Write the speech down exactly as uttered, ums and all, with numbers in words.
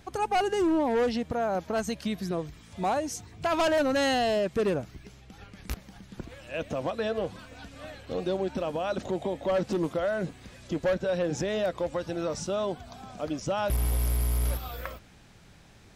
Não trabalho nenhum hoje para as equipes, não. Mas tá valendo, né, Pereira? É, tá valendo. Não deu muito trabalho, ficou com o quarto lugar. O que importa é a resenha, a confraternização, a amizade.